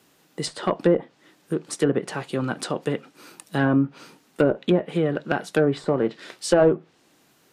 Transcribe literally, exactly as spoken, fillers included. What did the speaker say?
this top bit, oops, still a bit tacky on that top bit, um, but yeah, here that's very solid. So